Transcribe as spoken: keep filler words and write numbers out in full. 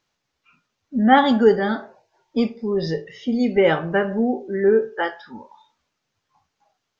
Marie Gaudin épouse Philibert Babou le à Tours.